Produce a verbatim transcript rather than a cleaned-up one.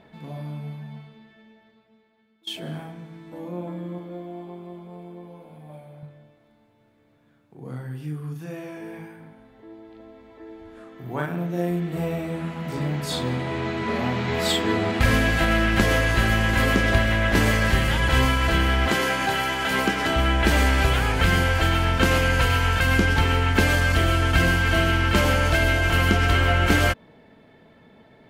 Were you there when they nailed into one tree?